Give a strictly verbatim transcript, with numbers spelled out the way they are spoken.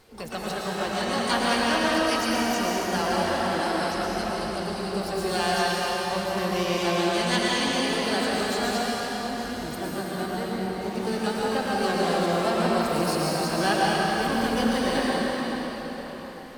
Te estamos acompañando. Arrancamos esta segunda hora, entonces de las once de la mañana, las cosas están dando un poquito de campana, podríamos hablar de eso, vamos a hablar de